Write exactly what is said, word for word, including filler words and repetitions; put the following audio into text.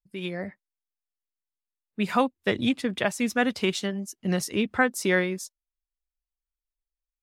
of the year. We hope that each of Jesse's meditations in this eight-part series